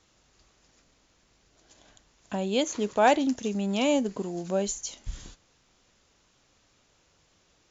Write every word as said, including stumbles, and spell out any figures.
а если парень применяет грубость